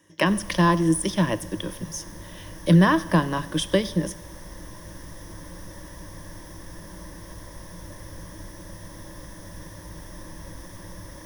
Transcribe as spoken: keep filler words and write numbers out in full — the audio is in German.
Ganz klar dieses Sicherheitsbedürfnis. Im Nachgang, nach Gesprächen ist